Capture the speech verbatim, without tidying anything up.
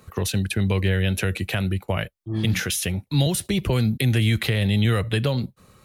crossing between Bulgaria and Turkey can be quite mm. interesting. Most people in, in the U K and in Europe, they don't